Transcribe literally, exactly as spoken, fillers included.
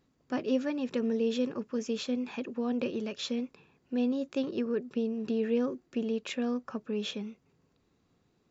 But even if the Malaysian opposition had won the election, many think IT would been derail bilateral cooperation